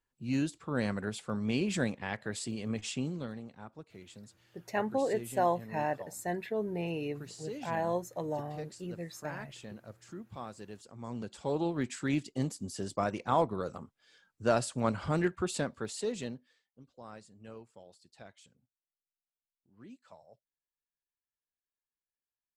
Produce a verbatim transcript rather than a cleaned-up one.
used parameters for measuring accuracy in machine learning applications. The temple itself had a central nave precision with aisles along either the fraction side of true positives among the total retrieved instances by the algorithm. Thus, one hundred percent precision implies no false detection. Recall